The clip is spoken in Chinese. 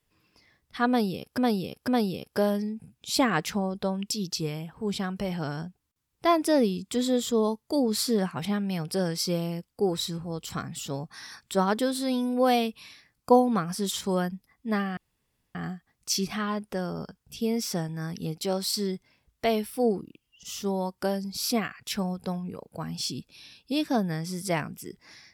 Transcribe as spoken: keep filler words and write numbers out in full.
他们也他们也他们也跟夏秋冬季节互相配合。但这里就是说故事好像没有这些故事或传说，主要就是因为勾芒是春，那啊其他的天神呢，也就是被赋予说跟夏秋冬有关系，也可能是这样子。